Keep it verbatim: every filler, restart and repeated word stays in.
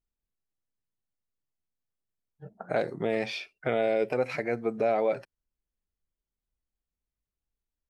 آه، ماشي. آه، ثلاث حاجات بتضيع وقت.